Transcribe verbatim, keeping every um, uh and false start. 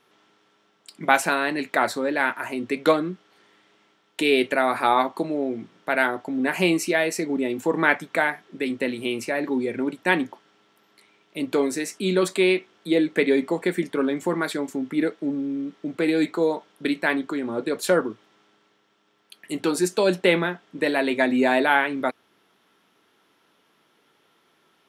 basada en el caso de la agente Gunn, que trabajaba como, para, como una agencia de seguridad informática de inteligencia del gobierno británico. Entonces, y, los que, y el periódico que filtró la información fue un, un, un periódico británico llamado The Observer. Entonces todo el tema de la legalidad de la invasión